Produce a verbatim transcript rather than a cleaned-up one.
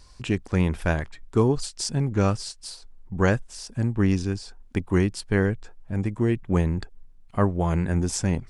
Magically, in fact, ghosts and gusts, breaths and breezes, the Great Spirit and the Great Wind are one and the same.